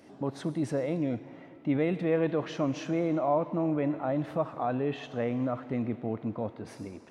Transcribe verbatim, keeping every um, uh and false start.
Wozu dieser Engel? Die Welt wäre doch schon schwer in Ordnung, wenn einfach alle streng nach den Geboten Gottes lebt.